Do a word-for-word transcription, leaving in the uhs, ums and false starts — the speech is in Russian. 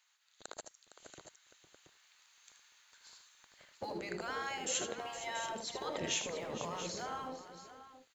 убегаешь от меня, смотришь мне в глаза.